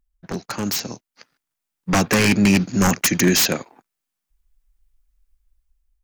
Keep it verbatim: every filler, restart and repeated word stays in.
counsel, but they need not to do so.